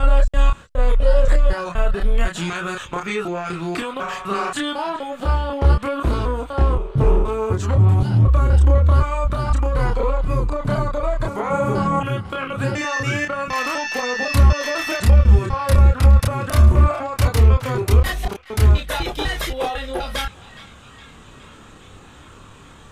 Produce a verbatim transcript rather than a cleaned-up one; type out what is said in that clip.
Ma vida algo que eu não dá de novo, vou pelo voo. De novo, para de botar, para de botar, coloca, coloca, coloca, coloca. Me perna de minha vida, mas não como você foi. Para de botar, de botar, coloca, coloca. E que é sua hora no